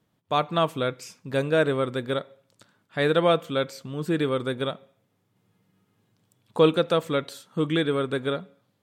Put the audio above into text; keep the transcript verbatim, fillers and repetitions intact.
Patna floods Ganga river దగ్గర, Hyderabad floods Musi river దగ్గర, Kolkata floods Hooghly river దగ్గర,